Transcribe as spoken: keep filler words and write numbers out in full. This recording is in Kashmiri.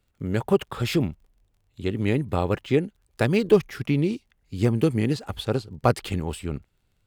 مےٚ کھوٚت خشم ییٚلہ میٲنۍ باؤرچین تمی دۄہ چھٹی نیہ ییٚمہ دۄہ میٲنس افسرس بتہٕ کھیٚنہ اوس ین۔